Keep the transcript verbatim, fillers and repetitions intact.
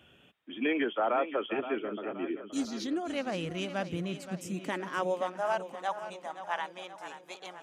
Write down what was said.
zvinenge zvarasa zvese zvandakamirira. Izvi zvinoreva here vaBennett kuti kana avo vanga vari kuda kupinda muparamende